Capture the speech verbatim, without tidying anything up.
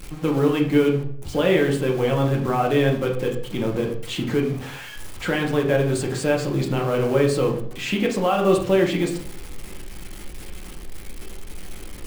the really good players that Whalen had brought in, but that, you know, that she couldn't translate that into success, at least not right away. So she gets a lot of those players. She gets